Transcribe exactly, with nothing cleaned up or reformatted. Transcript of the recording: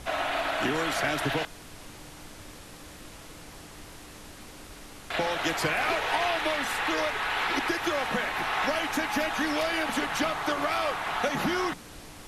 Ewers has the ball. Ball gets it out. Almost threw it. He did throw a pick. Right to Gentry Williams, who jumped the route. A huge